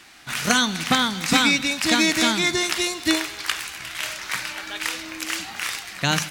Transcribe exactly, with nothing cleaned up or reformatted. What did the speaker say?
Rang, bang, bang. Cikiting, cikiting, cikiting, cikiting.